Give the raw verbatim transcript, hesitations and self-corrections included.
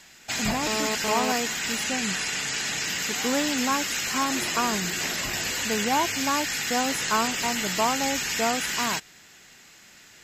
The magic forest descends. The green light comes on. The red light goes on and the bollard goes up.